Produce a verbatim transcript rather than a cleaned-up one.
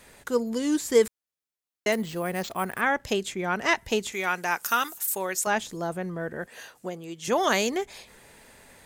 exclusive. Then join us on our Patreon at patreon.com forward slash love and murder. When you join,